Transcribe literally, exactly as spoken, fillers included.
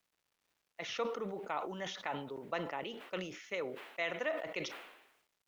Això provocà un escàndol bancari que li féu perdre aquests